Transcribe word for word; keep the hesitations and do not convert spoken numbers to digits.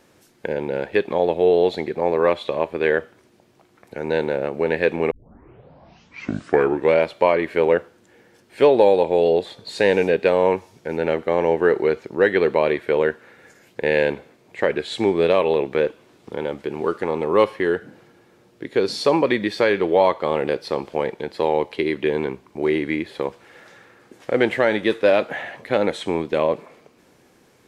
and uh, hitting all the holes and getting all the rust off of there. And then uh, went ahead and went some fiberglass body filler, filled all the holes, sanding it down, and then I've gone over it with regular body filler and tried to smooth it out a little bit. And I've been working on the roof here because somebody decided to walk on it at some point. It's all caved in and wavy, so I've been trying to get that kind of smoothed out.